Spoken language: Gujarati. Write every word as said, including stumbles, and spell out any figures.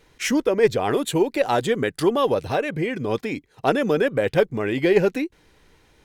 શું તમે જાણો છો કે આજે મેટ્રોમાં વધારે ભીડ નહોતી અને મને બેઠક મળી ગઈ હતી?